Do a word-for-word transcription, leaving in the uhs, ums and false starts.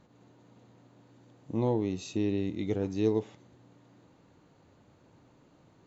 новые серии игроделов